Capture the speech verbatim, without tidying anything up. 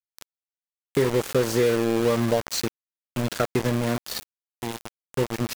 Eu vou fazer o unboxing muito rapidamente de todos os